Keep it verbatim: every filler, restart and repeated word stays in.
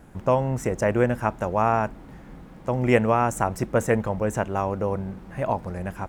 ต้องเสียใจด้วยนะครับแต่ว่าต้องเรียนว่า สามสิบเปอร์เซ็นต์ ของบริษัทเราโดนให้ออกหมดเลยนะครับ